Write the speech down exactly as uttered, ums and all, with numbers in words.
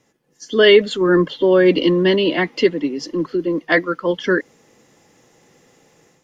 Slaves were employed in many activities, including agriculture.